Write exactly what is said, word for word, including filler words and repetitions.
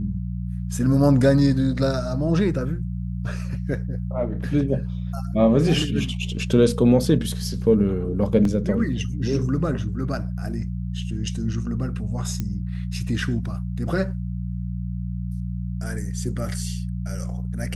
C'est le moment de gagner de, de la, à manger, t'as vu? Ah, avec plaisir. Ah, vas-y, je, Allez, je- je te laisse commencer puisque c'est toi le- oui, l'organisateur du oui, je- jeu. j'ouvre le bal, j'ouvre le bal. Allez, je te, je te- j'ouvre le bal pour voir si, si t'es chaud ou pas. T'es prêt? Allez, c'est parti. Alors, il y en a